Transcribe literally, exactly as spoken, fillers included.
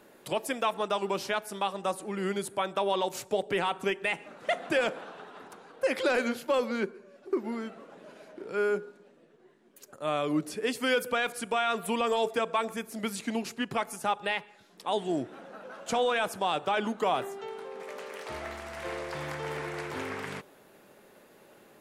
Trotzdem darf man darüber Scherze machen, dass Uli Hoeneß beim Dauerlauf Sport-B H trägt, ne? Der, der kleine Schwammel. äh, ah, gut. Ich will jetzt bei F C Bayern so lange auf der Bank sitzen, bis ich genug Spielpraxis hab, ne? Also, ciao erstmal, dein Lukas.